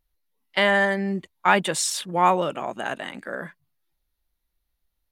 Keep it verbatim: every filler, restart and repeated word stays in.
And I just swallowed all that anger.